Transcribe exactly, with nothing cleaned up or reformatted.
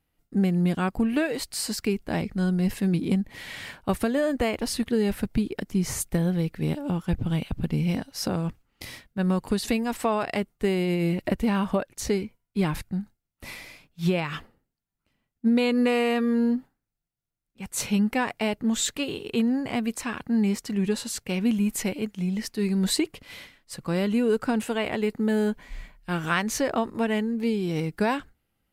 Men mirakuløst, så skete der ikke noget med familien. Og forleden dag, der cyklede jeg forbi, og de er stadigvæk ved at reparere på det her. Så man må krydse fingre for, at, øh, at det har holdt til i aften. Ja, yeah. Men øh, jeg tænker, at måske inden at vi tager den næste lytter, så skal vi lige tage et lille stykke musik. Så går jeg lige ud og konfererer lidt med Rense om, hvordan vi øh, gør.